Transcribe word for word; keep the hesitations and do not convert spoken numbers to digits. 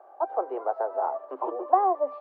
von dem, was er sagt. Ein wahres